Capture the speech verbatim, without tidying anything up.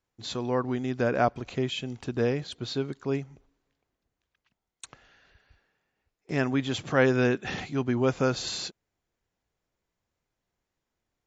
So, Lord, we need that application today specifically. And we just pray that you'll be with us